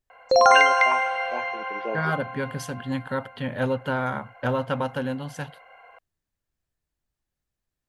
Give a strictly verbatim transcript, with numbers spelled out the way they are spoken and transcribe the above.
Cara, pior que a Sabrina Carpenter, ela tá, ela tá batalhando há um certo